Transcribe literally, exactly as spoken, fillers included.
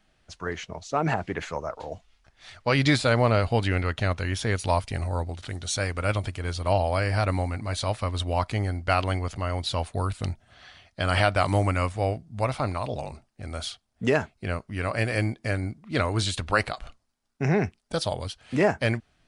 aspirational. So I'm happy to fill that role. Well, you do say, I want to hold you into account there. You say it's lofty and horrible thing to say, but I don't think it is at all. I had a moment myself. I was walking and battling with my own self-worth, and and I had that moment of, well, what if I'm not alone in this? Yeah. You know, you know, and and and you know, it was just a breakup. Mm-hmm. That's all it was. Yeah. And